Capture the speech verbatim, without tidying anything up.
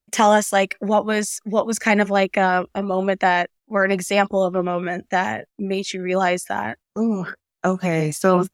tell us like what was what was kind of like a, a moment that, or an example of a moment that made you realize that? Ooh, okay. So